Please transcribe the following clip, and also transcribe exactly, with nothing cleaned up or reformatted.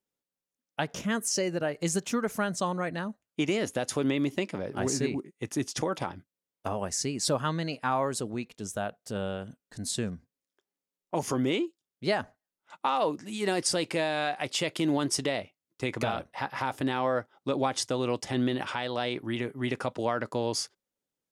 I can't say that I... Is the Tour de France on right now? It is. That's what made me think of it. I see. It's, it's tour time. Oh, I see. So how many hours a week does that uh, consume? Oh, for me? Yeah. Oh, you know, it's like uh, I check in once a day. Take about ha- half an hour, watch the little ten minute highlight, read a, read a couple articles.